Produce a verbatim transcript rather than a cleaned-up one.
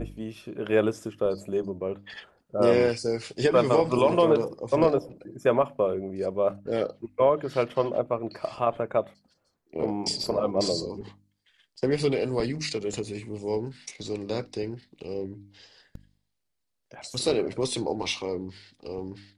nicht, wie ich realistisch da jetzt lebe bald. Ja, Ähm, yeah, safe. Ich habe mich einfach, beworben also tatsächlich London ist, gerade auf London eine. ist, ist ja machbar irgendwie, aber Ja, New York ist halt schon einfach ein ka- harter Cut ja. vom, von allem anderen Das, irgendwie. ich habe mich auf so eine N Y U-Stelle tatsächlich beworben, für so ein Lab-Ding. Ähm, ich Das, muss dann, äh, ich muss dem auch mal schreiben. Ähm,